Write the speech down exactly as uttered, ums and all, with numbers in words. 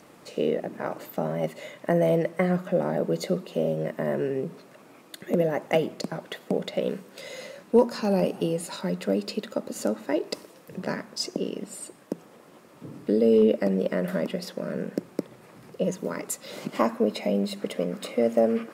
to about five, and then alkali we're talking um, maybe like eight up to fourteen. What colour is hydrated copper sulfate? That is blue, and the anhydrous one is white. How can we change between the two of them?